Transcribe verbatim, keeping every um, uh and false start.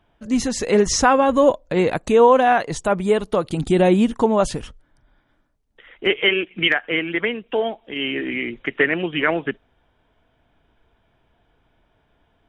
Dices, el sábado, eh, ¿a qué hora está abierto a quien quiera ir? ¿Cómo va a ser? El, el, mira, el evento eh, que tenemos, digamos, de